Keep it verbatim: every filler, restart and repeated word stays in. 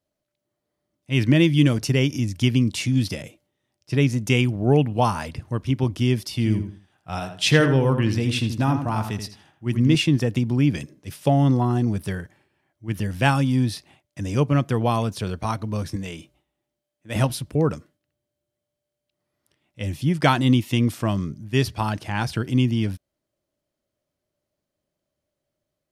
Hey, as many of you know, today is Giving Tuesday. Today's a day worldwide where people give to uh, charitable organizations, nonprofits, with missions that they believe in. They fall in line with their with their values, and they open up their wallets or their pocketbooks, and they they help support them. And if you've gotten anything from this podcast or any of the